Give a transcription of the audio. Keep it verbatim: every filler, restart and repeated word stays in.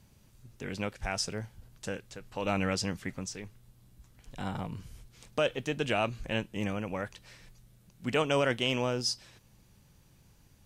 there was no capacitor to, to pull down the resonant frequency. Um, but it did the job, and it, you know, and it worked. We don't know what our gain was.